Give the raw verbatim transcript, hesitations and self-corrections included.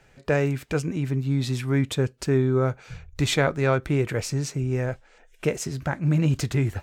Dave doesn't even use his router to uh, dish out the I P addresses. He uh, gets his Mac Mini to do that.